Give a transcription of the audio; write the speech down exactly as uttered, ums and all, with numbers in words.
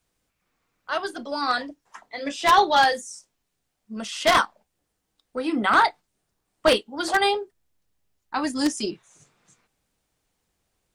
I was the blonde, and Michelle was... Michelle. Were you not? Wait, what was her name? I was Lucy.